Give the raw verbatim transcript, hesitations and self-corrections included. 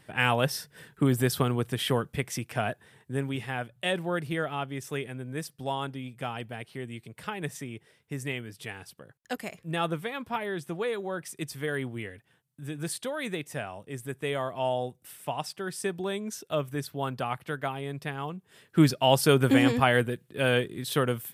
Alice, who is this one with the short pixie cut. And then we have Edward here, obviously, and then this blondie guy back here that you can kind of see, his name is Jasper. Okay. Now, the vampires, the way it works, it's very weird. The, the story they tell is that they are all foster siblings of this one doctor guy in town, who's also the mm-hmm. vampire that uh, sort of